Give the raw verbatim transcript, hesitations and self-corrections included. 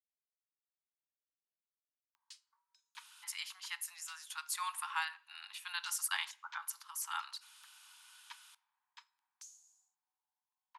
Ich mich jetzt in dieser Situation verhalten? Ich finde, das ist eigentlich immer ganz interessant.